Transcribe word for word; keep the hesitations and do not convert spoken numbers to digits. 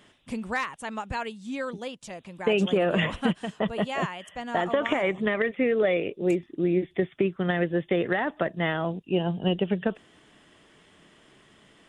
congrats. I'm about a year late to congratulate Thank you. you. But yeah, it's been a That's a okay. While. It's never too late. We we used to speak when I was a state rep, but now, you know, in a different company.